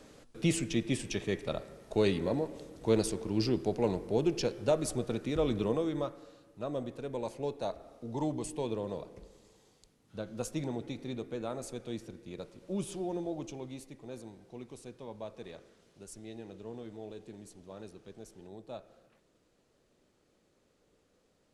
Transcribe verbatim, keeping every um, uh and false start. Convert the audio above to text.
tisuće i tisuće hektara koje imamo, koje nas okružuju poplavnog područja, da bismo tretirali dronovima, nama bi trebala flota u grubo sto dronova. Da, da stignemo u tih tri do pet dana sve to istretirati. Uz svu onu moguću logistiku, ne znam koliko setova baterija da se mijenja na dronovima, on leti, mislim, dvanaest do petnaest minuta.